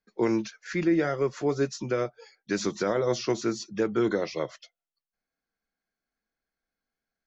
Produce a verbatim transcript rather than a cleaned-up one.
und viele Jahre Vorsitzender des Sozialausschusses der Bürgerschaft.